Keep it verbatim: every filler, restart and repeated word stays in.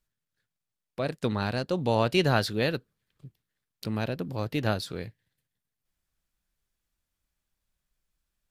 पर तुम्हारा तो बहुत ही धांसू है यार। तुम्हारा तो बहुत ही धांसू है।